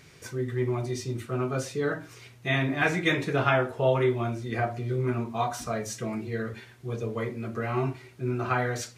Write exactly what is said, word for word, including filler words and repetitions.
Three green ones you see in front of us here. And as you get into the higher quality ones, you have the aluminum oxide stone here with the white and the brown. And then the highest